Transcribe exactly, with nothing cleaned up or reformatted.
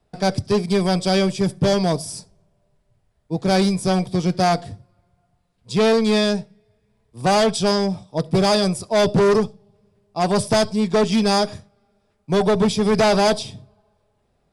tak aktywnie włączają się w pomoc Ukraińcom, którzy tak dzielnie walczą, odpierając opór, a w ostatnich godzinach mogłoby się wydawać,